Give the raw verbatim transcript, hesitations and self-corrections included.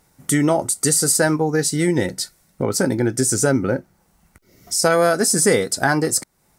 Do not disassemble this unit. Well, we're certainly going to disassemble it. So uh, this is it, and it's